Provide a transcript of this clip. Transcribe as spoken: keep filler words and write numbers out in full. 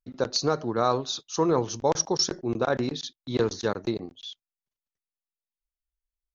Els seus hàbitats naturals són els boscos secundaris i els jardins.